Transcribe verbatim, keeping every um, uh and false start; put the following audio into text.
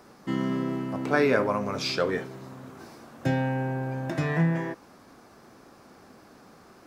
I'll play you what I'm going to show you.